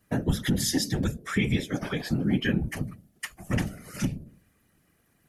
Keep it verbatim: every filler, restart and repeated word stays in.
was consistent with previous earthquakes in the region.